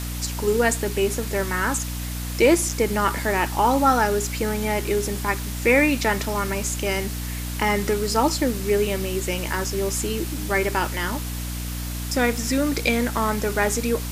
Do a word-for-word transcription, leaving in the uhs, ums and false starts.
glue as the base of their mask. This did not hurt at all while I was peeling it. It was in fact very gentle on my skin, and the results are really amazing, as you'll see right about now. So I've zoomed in on the residue